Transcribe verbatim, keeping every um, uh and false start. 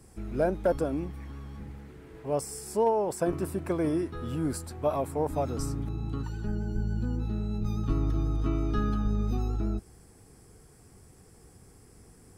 Land pattern was so scientifically used by our forefathers.